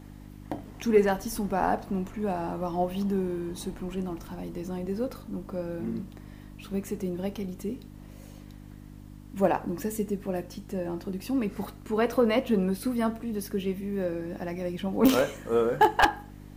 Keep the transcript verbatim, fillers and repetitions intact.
tous les artistes sont pas aptes non plus à avoir envie de se plonger dans le travail des uns et des autres. Donc euh, mmh. je trouvais que c'était une vraie qualité. Voilà, donc ça c'était pour la petite euh, introduction. Mais pour, pour être honnête, je ne me souviens plus de ce que j'ai vu euh, à la Galerie Chambon. Ouais, ouais, ouais.